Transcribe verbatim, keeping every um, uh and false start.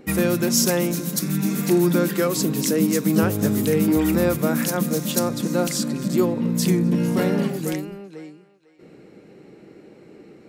Feel the same. All the girls seem to say every night, every day, you'll never have a chance with us, cause you're too friendly.